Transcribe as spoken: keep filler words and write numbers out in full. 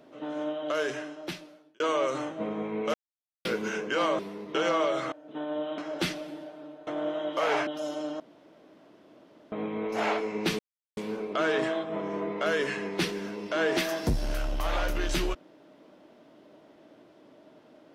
Hey, yeah, hey, yeah, yeah, hey, hey, hey, hey.